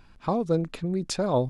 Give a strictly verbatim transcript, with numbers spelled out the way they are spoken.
How then can we tell